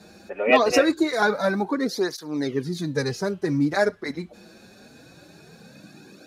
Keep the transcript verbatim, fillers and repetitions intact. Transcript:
Lo voy a no, tener... ¿sabés qué? A, a lo mejor ese es un ejercicio interesante, mirar películas